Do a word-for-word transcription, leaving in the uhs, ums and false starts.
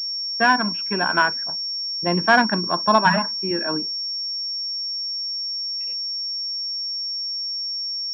فعلًا مشكلة أنا عارفة، لإن فعلًا كان بيبقى الطلب عليها كتير أوي.